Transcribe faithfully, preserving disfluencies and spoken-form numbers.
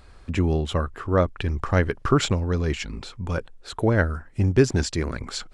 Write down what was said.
Individuals are corrupt in private personal relations, but square in business dealings.